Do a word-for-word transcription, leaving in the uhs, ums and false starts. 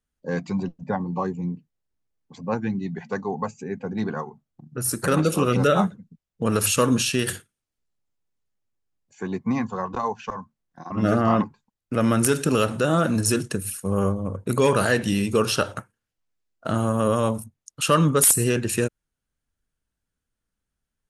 آه، تنزل تعمل دايفنج. بس الدايفنج بيحتاجوا بس ايه تدريب الاول. بس الكلام ده في هتقعد كده بتاع الغردقة ولا في شرم الشيخ؟ في الاثنين، في الغردقه وفي شرم. يعني انا نزلت أنا عملت. لما نزلت الغردقة نزلت في آه، إيجار عادي، إيجار شقة. آه شرم بس هي اللي فيها